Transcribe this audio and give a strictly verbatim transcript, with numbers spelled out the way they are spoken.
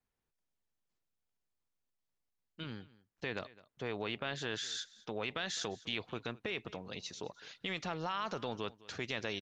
嗯，对的，对，我一般是手，我一般手臂会跟背部动作一起做，因为它拉的动作推荐在一